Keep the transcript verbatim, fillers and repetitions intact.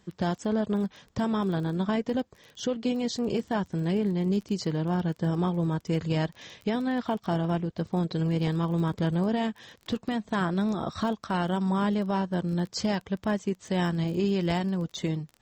Mutaçalarının tamamlananyny gaýdylyp, şol geňeşiň esasyna gelinen netijeler barada maglumat berilýär. Ýani Halkara Valuta Fondunyň berýän maglumatlaryna görä, Türkmenistanyň halkara maliýe bazaryna çäkli pozisiýany eýelen üçin